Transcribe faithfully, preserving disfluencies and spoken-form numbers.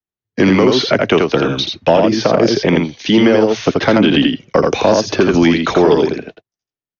In most ectotherms, body size and female fecundity are positively correlated.